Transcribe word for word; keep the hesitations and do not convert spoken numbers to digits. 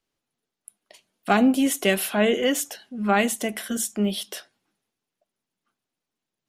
Wann dies der Fall ist, weiß der Christ nicht.